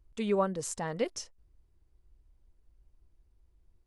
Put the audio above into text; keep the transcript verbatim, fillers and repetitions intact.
Do you understand it?